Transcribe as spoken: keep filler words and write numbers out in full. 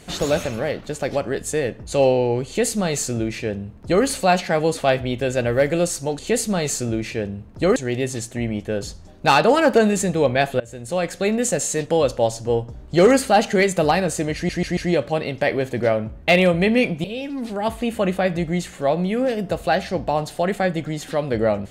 to left and right, just like what Rit said. So here's my solution. Yours flash travels five meters and a regular smoke. Here's my solution. Yours radius is three meters. Now, I don't want to turn this into a math lesson, so I explain this as simple as possible. Yoru's flash creates the line of symmetry upon impact with the ground, and it will mimic the aim roughly forty-five degrees from you. The flash will bounce forty-five degrees from the ground.